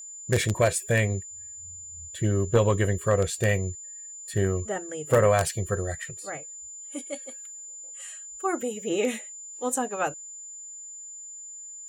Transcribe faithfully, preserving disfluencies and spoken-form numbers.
Mission Quest thing to Bilbo giving Frodo Sting to them leaving. Frodo asking for directions. Right. Poor baby. We'll talk about that.